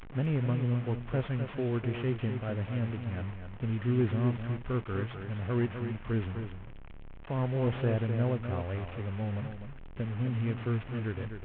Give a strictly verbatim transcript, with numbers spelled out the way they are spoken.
Many among them were pressing forward to shake him by the hand again, and he drew his arm through Perker's and hurried from the prison, far more sad and melancholy for the moment than when he had first entered it.